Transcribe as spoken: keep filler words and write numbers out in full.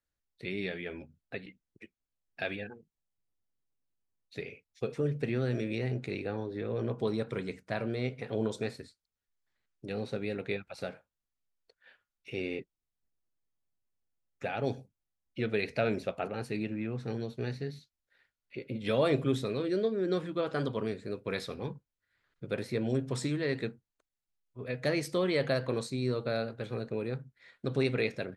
Sí, había, allí- había, sí. Fue, fue el periodo de mi vida en que, digamos, yo no podía proyectarme a unos meses. Yo no sabía lo que iba a pasar. Eh, claro, yo proyectaba, mis papás van a seguir vivos en unos meses. Eh, Yo incluso, ¿no? Yo no, me- no me preocupaba tanto por mí, sino por eso, ¿no? Me parecía muy posible de que eh, cada historia, cada conocido, cada persona que murió, no podía proyectarme.